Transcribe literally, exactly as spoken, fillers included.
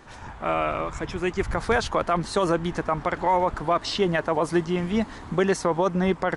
Хочу зайти в кафешку, а там все забито, там парковок вообще нет, а возле ди эм ви были свободные парковки.